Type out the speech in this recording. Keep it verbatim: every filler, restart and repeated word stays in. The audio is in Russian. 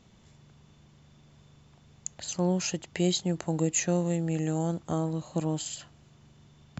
слушать песню пугачевой миллион алых роз